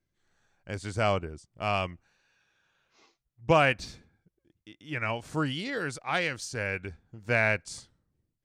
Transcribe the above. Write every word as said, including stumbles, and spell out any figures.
That's just how it is. Um, but, you know, for years I have said that